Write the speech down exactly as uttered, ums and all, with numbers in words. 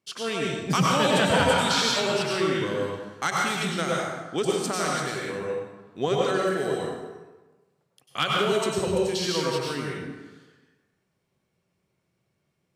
Screen. I'm going to post this shit on the screen, bro. I kid you not. What's the time stamp, bro? one thirty-four. I'm going to post this shit on the screen.